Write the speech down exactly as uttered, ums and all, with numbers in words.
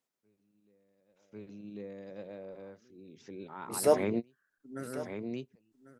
في ال في في الع على بالضبط. فاهمني، إمم، إمم. فاهمني؟